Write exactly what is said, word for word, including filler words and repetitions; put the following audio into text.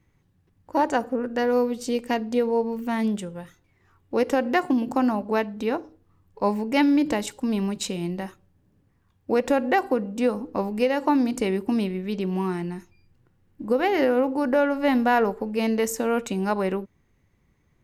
Kwata ku ludda lw'obukiikaddyo bw'obuvanjuba. Wetodde ku mukono ogwa ddyo ovuge mita kikumi mu kyenda. Wetodde ku ddyo ovugireko mita ebikumi bibiri mu ana. Goberera oluguudo oluva e Mbale okugenda e Soroti nga bwe lu